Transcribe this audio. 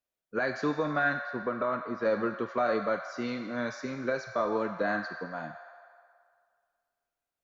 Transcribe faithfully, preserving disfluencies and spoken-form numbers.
Like Superman, Superman is able to fly but seem uh, seem less powered than Superman.